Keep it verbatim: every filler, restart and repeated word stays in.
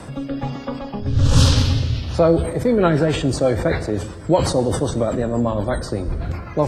So, if immunisation's so effective, what's all the fuss about the M M R vaccine? Well,